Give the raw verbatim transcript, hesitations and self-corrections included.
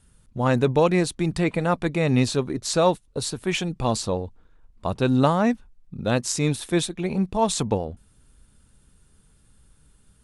Why the body has been taken up again is of itself a sufficient puzzle, but alive, that seems physically impossible.